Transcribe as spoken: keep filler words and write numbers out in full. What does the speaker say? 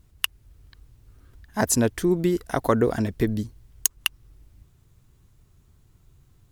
Atenatuo bi akɔdo anɔpa bi.